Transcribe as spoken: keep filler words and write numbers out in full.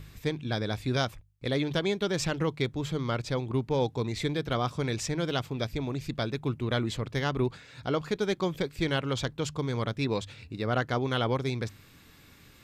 la de la ciudad. El Ayuntamiento de San Roque puso en marcha un grupo o comisión de trabajo en el seno de la Fundación Municipal de Cultura Luis Ortega Bru al objeto de confeccionar los actos conmemorativos y llevar a cabo una labor de investigación